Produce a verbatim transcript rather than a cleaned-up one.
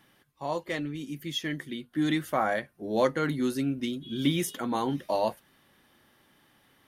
How can we efficiently purify water using the least amount of